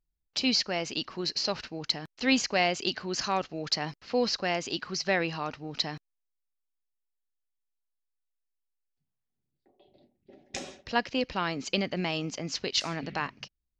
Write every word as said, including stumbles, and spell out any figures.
two squares equals soft water, three squares equals hard water, four squares equals very hard water. Plug the appliance in at the mains and switch on at the back.